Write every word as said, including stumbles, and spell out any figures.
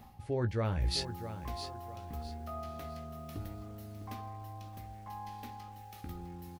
Four drives. Four drives.